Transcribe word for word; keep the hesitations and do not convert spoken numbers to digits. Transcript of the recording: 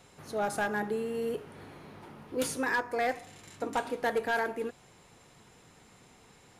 Suasana di Wisma Atlet tempat kita dikarantina.